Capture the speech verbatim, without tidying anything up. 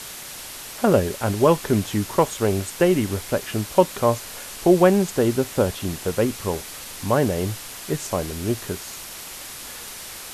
Hello and welcome to Crossring's Daily Reflection podcast for Wednesday the thirteenth of April. My name is Simon Lucas.